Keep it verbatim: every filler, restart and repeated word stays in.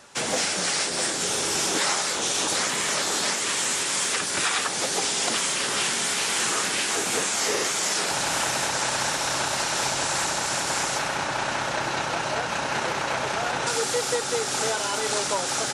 P P P R R